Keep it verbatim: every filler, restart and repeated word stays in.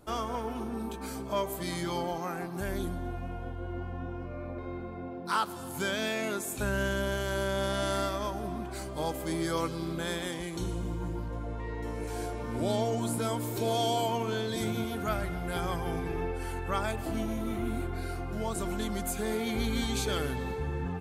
Of your name at the sound of your name, walls are falling right now, right here, walls of limitation